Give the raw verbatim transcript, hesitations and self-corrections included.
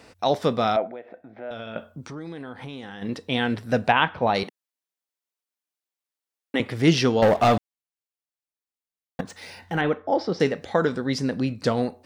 Elphaba with the broom in her hand and the backlight visual of. And I would also say that part of the reason that we don't